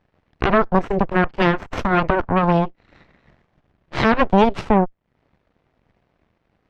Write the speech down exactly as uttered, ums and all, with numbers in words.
I don't listen to podcasts, so I don't really have a gauge for